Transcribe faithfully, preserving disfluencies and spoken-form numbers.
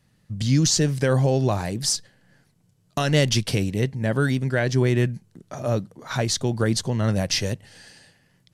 abusive their whole lives, uneducated, never even graduated uh, high school, grade school, none of that shit.